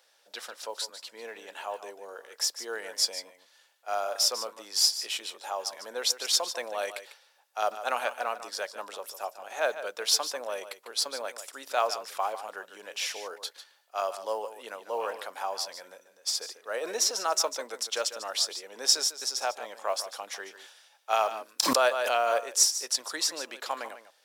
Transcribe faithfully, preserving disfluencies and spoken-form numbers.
different folks in the community and how they were experiencing uh, some of these issues with housing. I mean, there's there's something like um, I don't have I don't have the exact numbers off the top of my head, but there's something like we're something like three thousand five hundred units short of low you know lower income housing in, the, in this city, right? And this is not something that's just in our city. I mean, this is this is happening across the country, um, but uh, it's it's increasingly becoming